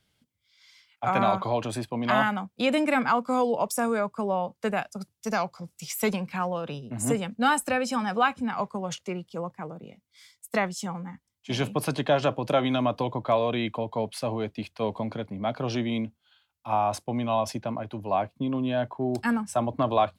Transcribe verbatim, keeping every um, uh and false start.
A ten alkohol, čo si spomínala? Áno. jeden gram alkoholu obsahuje okolo, teda, teda okolo tých sedem kalórií. Uh-huh. sedem. No a straviteľné vláknina okolo štyri kilokalórie. Straviteľné. Čiže v podstate každá potravina má toľko kalórií, koľko obsahuje týchto konkrétnych makroživín. A spomínala si tam aj tú vlákninu nejakú. Áno. Samotná vlák,